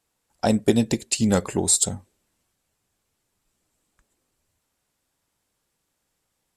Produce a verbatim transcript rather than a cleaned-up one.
Ein Benediktinerkloster.